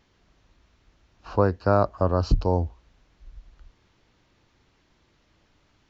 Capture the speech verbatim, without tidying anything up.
фк ростов